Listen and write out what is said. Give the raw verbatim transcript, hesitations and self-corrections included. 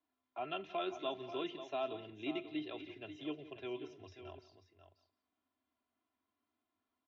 Andernfalls laufen solche Zahlungen lediglich auf die Finanzierung von Terrorismus hinaus.